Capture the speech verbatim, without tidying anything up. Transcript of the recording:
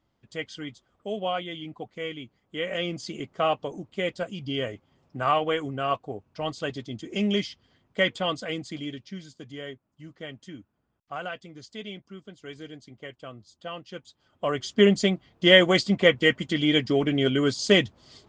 The text reads, O waya yinkokeli, ye ANC ikapa uketa idea, nawe unako. Translated into English, Cape Town's A N C leader chooses the D A, you can too. Highlighting the steady improvements residents in Cape Town's townships are experiencing, D A Western Cape Deputy Leader Jordan Neil Lewis said,